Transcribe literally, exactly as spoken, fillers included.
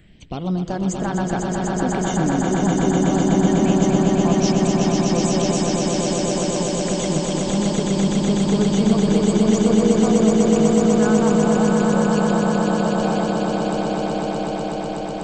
Parlamentární strana